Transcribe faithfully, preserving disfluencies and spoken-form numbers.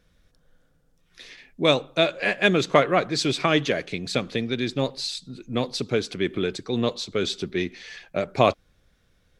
Well, uh, Emma's quite right. This was hijacking something that is not not supposed to be political, not supposed to be uh, part